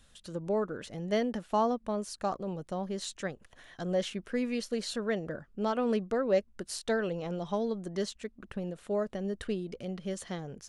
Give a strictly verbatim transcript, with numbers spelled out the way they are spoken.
to the borders, and then to fall upon Scotland with all his strength, unless you previously surrender, not only Berwick, but Stirling and the whole of the district between the Forth and the Tweed, into his hands.